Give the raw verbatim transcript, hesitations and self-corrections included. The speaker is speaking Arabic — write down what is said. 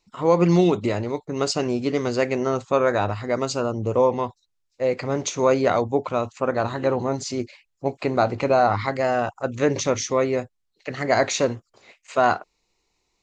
هو بالمود يعني، ممكن مثلا يجي لي مزاج ان انا اتفرج على حاجه مثلا دراما، آه كمان شويه او بكره اتفرج على حاجه رومانسي، ممكن بعد كده حاجه ادفنتشر شويه، ممكن حاجه اكشن.